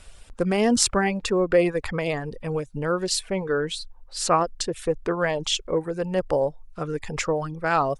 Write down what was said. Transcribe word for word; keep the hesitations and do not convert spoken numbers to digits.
The man sprang to obey the command and with nervous fingers sought to fit the wrench over the nipple of the controlling valve.